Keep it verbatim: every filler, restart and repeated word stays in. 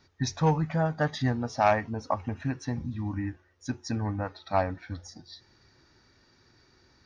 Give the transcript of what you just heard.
Historiker datieren das Ereignis auf den vierzehnten Juli siebzehnhundertdreiundvierzig.